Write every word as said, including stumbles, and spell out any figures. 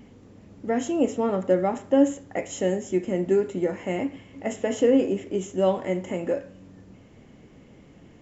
brushing is one of the roughest actions you can do to your hair especially if it's long and tangled